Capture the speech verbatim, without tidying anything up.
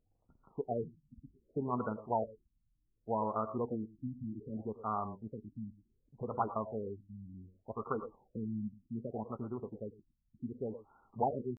uh, sitting on the bench while while uh, Tito can see is trying to get um he can see take a bite of her of her crate, and he says wants nothing to do with it because he just says, why on earth